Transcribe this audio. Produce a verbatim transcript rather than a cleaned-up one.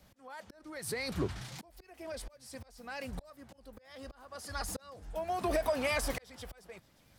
No ar dando o exemplo. Confira quem mais pode se vacinar em gov ponto br barra vacinação. O mundo reconhece o que a gente faz bem.